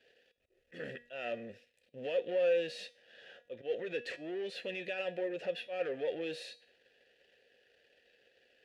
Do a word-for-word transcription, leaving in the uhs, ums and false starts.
um, what was, like, what were the tools when you got on board with HubSpot, or what was,